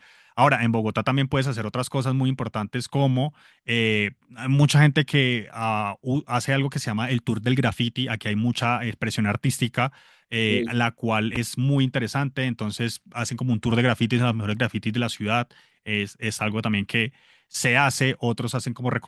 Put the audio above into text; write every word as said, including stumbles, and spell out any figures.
Ahora, en Bogotá también puedes hacer otras cosas muy importantes como eh, hay mucha gente que uh, u- hace algo que se llama el Tour del Graffiti. Aquí hay mucha expresión artística, eh, Sí. la cual es muy interesante. Entonces hacen como un tour de grafitis, a los mejores grafitis de la ciudad. Es, es algo también que se hace. Otros hacen como